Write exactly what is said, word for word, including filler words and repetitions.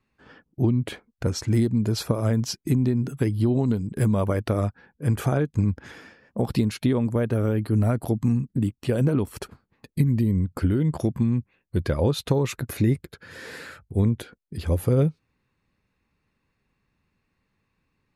und das Leben des Vereins in den Regionen immer weiter entfalten. Auch die Entstehung weiterer Regionalgruppen liegt ja in der Luft. In den Klöngruppen wird der Austausch gepflegt und ich hoffe,